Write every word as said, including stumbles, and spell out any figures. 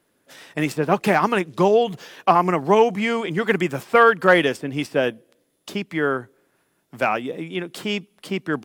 And he said, okay, I'm going to gold, uh, I'm going to robe you, and you're going to be the third greatest. And he said, keep your value, you know, keep keep your